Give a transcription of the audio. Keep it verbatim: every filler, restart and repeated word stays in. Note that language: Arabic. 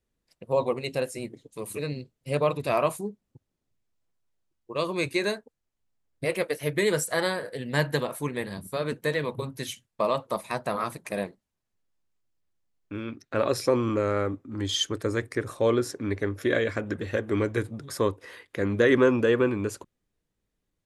هو اكبر مني ثلاث سنين، فالمفروض ان هي برضو تعرفه. ورغم كده هي كانت بتحبني، بس انا الماده مقفول منها، فبالتالي ما كنتش بلطف حتى معاها في الكلام. مم. انا اصلا آه، مش متذكر خالص ان كان في اي حد بيحب مادة الدراسات. كان دايما دايما الناس